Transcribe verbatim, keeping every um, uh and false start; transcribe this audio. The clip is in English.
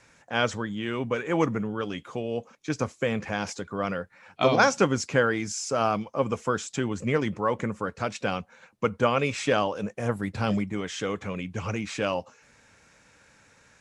as were you, but it would have been really cool. Just a fantastic runner. The oh. last of his carries um, of the first two was nearly broken for a touchdown, but Donnie Shell, and every time we do a show, Tony, Donnie Shell